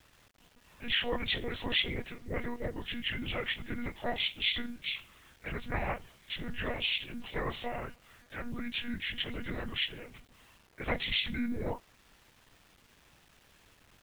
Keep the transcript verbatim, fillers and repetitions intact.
ensure that somebody foresees that whether World War Two is actually getting across the students, and if not, to adjust and clarify and reteach until they can understand. It helps us to be more